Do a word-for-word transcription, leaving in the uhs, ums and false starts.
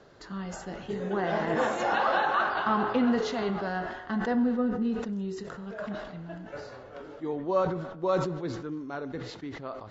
ties that he wears um, in the chamber, and then we won't need the musical accompaniment. Your word of, words of wisdom, Madam Deputy Speaker, are